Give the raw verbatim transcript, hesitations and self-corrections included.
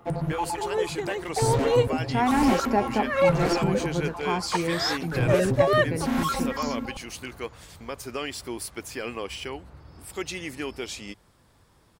Białostoczanie się tak rozsmakowali, że okazało się, że to jest świetny interes, więc przestawała być już tylko macedońską specjalnością. Wchodzili w nią też i